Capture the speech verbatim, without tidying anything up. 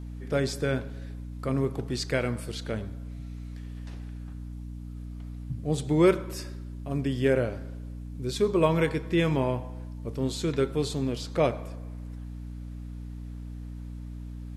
Tuiste kan ook op die skerm verskyn. Ons behoort aan die Here. Dit is so 'n belangrike tema wat ons so dikwels onderskat.